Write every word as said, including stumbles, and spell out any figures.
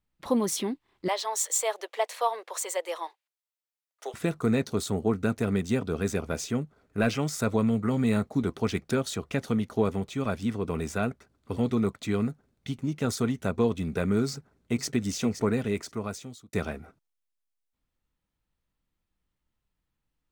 Promotion, l'agence sert de plateforme pour ses adhérents. Pour faire connaître son rôle d'intermédiaire de réservation, l'agence Savoie Mont-Blanc met un coup de projecteur sur quatre micro-aventures à vivre dans les Alpes, rando nocturne, pique-nique insolite à bord d'une dameuse, expédition polaire et exploration souterraine.